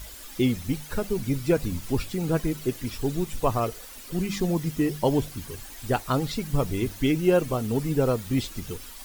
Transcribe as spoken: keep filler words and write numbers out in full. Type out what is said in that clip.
এই বিখ্যাত গির্জাটি পশ্চিমঘাটের একটি সবুজ পাহাড় কুরিসুমুদিতে অবস্থিত, যা আংশিকভাবে পেরিয়ার বা নদী দ্বারা বেষ্টিত।